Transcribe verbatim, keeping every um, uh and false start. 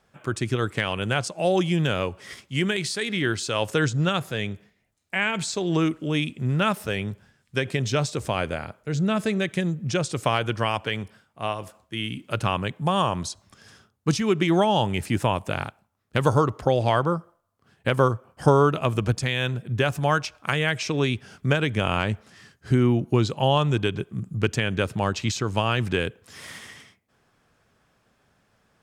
particular account, and that's all you know, you may say to yourself, there's nothing, absolutely nothing that can justify that. There's nothing that can justify the dropping of the atomic bombs. But you would be wrong if you thought that. Ever heard of Pearl Harbor? Ever heard of the Bataan Death March? I actually met a guy who was on the Bataan Death March. He survived it.